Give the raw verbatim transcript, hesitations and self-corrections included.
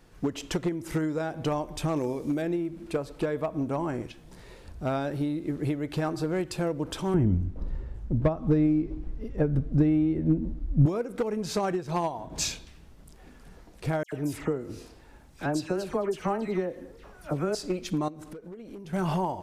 which took him through that dark tunnel. Many just gave up and died. Uh, he, he recounts a very terrible time. But the, uh, the word of God inside his heart carried him through. And so that's why we're trying to get a verse each month, but really into our heart.